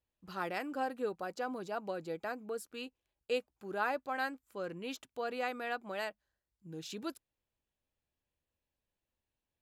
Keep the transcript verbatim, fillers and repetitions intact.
भाड्यान घर घेवपाच्या म्हज्या बजेटांत बसपी एक पुरायपणान फर्निश्ड पर्याय मेळप म्हळ्यार नशीबच.